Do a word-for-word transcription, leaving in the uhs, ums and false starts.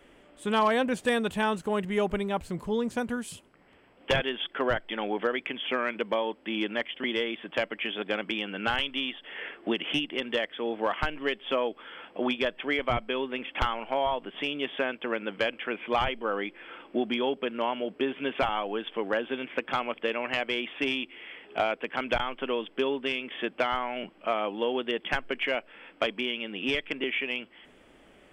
So now I understand the town's going to be opening up some cooling centers? That is correct. You know, we're very concerned about the next three days. The temperatures are going to be in the nineties with heat index over one hundred. So we got three of our buildings, Town Hall, the Senior Center, and the Veterans Library, will be open normal business hours for residents to come if they don't have A C, uh, to come down to those buildings, sit down, uh, lower their temperature by being in the air conditioning,